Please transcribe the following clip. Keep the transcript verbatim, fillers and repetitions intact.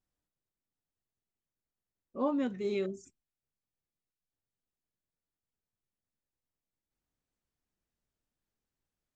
Oh, meu Deus.